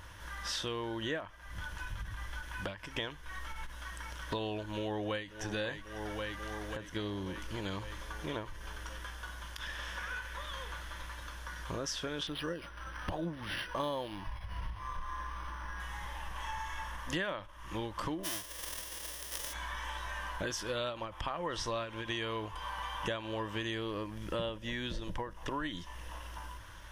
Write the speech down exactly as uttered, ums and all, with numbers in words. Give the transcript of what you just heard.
So yeah, back again. A little more awake today. More awake, more awake. Had to go, you know, you know. Well, let's finish this race. Oh, um, yeah, well, cool. This, uh, my power slide video got more video uh, views in part three.